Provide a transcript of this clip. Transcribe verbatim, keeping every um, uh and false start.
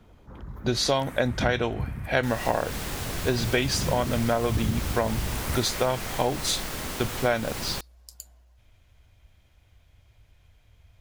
The song, entitled "Hammerheart", is based on a melody from Gustav Holst's "The Planets".